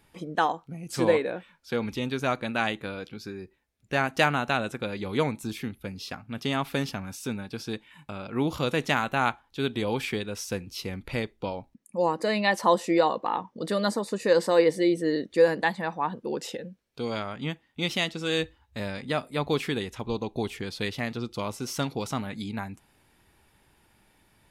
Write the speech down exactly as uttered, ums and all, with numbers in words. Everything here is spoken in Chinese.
频道之类的。所以我们今天就是要跟大家一个就是加拿大的这个有用资讯分享。那今天要分享的是呢，就是呃如何在加拿大就是留学的省钱 paper。 哇，这应该超需要的吧？我就那时候出去的时候也是一直觉得很担心会花很多钱。对啊，因为因为现在就是呃要要过去的也差不多都过去了，所以现在就是主要是生活上的疑难。